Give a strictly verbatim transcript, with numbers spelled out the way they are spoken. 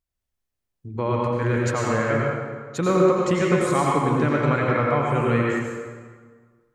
बहुत फिर अच्छा हो जाएगा। चलो तब ठीक है, तब शाम को मिलते हैं, मैं तुम्हारे घर आता हूँ फिर एक